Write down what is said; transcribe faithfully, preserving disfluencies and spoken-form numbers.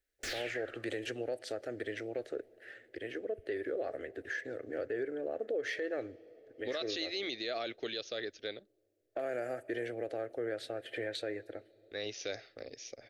Daha zordu. Birinci Murat zaten birinci Murat'ı birinci Murat deviriyorlar mıydı düşünüyorum. Ya devirmiyorlardı da o şeyden Murat şey zaten. Değil miydi ya alkol yasağı getireni? Aynen ha birinci Murat alkol yasağı yasağı getiren. Neyse neyse.